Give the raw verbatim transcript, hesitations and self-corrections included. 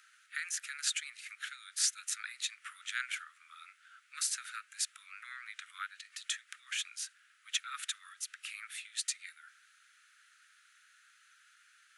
Hence chemistry concludes that some ancient progenitor of man must have had this bone normally divided into two portions, which afterwards became fused together.